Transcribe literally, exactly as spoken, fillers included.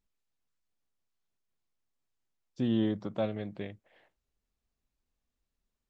Sí, totalmente.